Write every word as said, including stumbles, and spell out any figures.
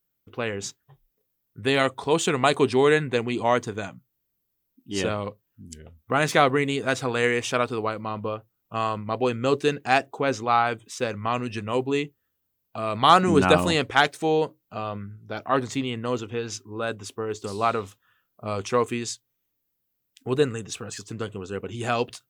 players. They are closer to Michael Jordan than we are to them. Yeah. So, yeah. Brian Scalabrine, that's hilarious. Shout out to the White Mamba. Um, my boy Milton at Quez Live said Manu Ginobili. Uh, Manu was no. definitely impactful. Um, that Argentinian nose of his led the Spurs to a lot of uh, trophies. Well, didn't lead the Spurs because Tim Duncan was there, but he helped.